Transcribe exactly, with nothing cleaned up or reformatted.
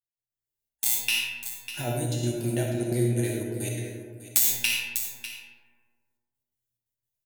Habw'eki ninkunda munonga ebimuri ebirikwera.